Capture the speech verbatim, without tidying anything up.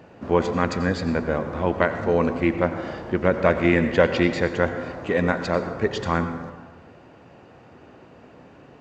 Was ninety minutes, and the, the whole back four and the keeper, people like Dougie and Judgy, et cetera, getting that pitch time.